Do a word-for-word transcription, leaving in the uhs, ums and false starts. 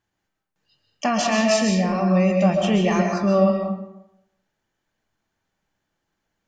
大山氏蚜为短稚蚜科